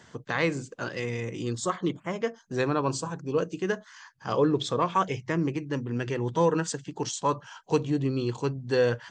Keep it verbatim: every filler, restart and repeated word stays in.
كنت عايز آه، ينصحني بحاجه زي ما انا بنصحك دلوقتي كده، هقول له بصراحه اهتم جدا بالمجال وطور نفسك فيه كورسات. خد يوديمي، خد